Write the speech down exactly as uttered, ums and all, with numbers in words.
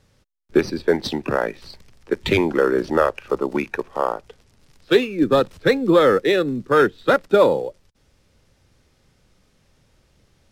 This is Vincent Price. The Tingler is not for the weak of heart. See the Tingler in Percepto.